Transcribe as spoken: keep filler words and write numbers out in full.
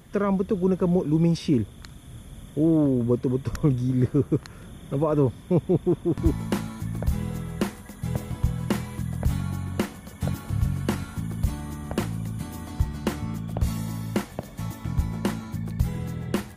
terang betul gunakan mode Lumin Shield. Oh, betul-betul gila. Nampak tu.